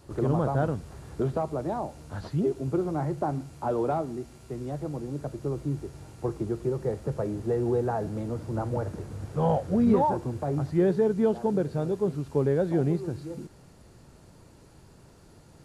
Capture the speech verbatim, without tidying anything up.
¿Por qué lo mataron? Eso estaba planeado. ¿Ah, sí? Un personaje tan adorable tenía que morir en el capítulo quince, porque yo quiero que a este país le duela al menos una muerte. No, uy, no, eso es un país. Así debe ser Dios conversando con sus colegas guionistas.